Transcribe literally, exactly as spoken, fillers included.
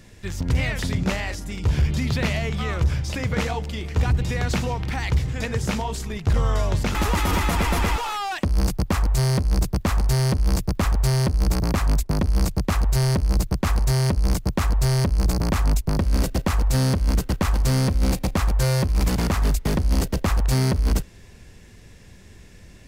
This M C Nasty, D J A M, Steve Aoki, got the dance floor packed, and it's mostly girls. What?